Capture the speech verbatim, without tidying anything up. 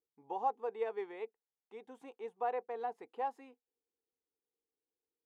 ਬਹੁਤ ਵਧੀਆ ਵਿਵੇਕ, ਕੀ ਤੁਸੀਂ ਇਸ ਬਾਰੇ ਪਹਿਲਾਂ ਸਿੱਖਿਆ ਸੀ?